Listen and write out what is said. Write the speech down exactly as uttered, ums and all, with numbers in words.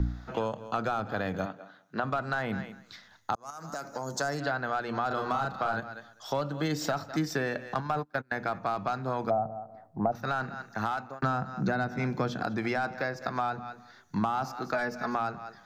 को आगाह करेगा। नंबर नाइन, अवाम तक पहुंचाई जाने वाली मालूमात पर खुद भी सख्ती से अमल करने का पाबंद होगा। मसलन हाथ धोना, जरासीम कुश अद्वियात का इस्तेमाल, मास्क का इस्तेमाल,